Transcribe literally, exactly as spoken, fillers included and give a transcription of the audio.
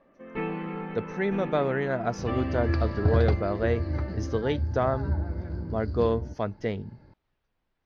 The prima ballerina assoluta of the Royal Ballet is the late Dame Margot Fonteyn.